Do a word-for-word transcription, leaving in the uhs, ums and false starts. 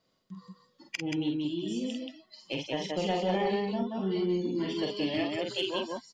emitir esta escuela hablando con nuestro primer objetivo